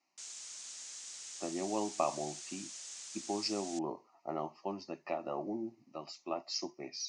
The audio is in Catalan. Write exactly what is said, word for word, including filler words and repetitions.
Talleu el pa molt fi i poseu-lo en el fons de cada un dels plats sopers.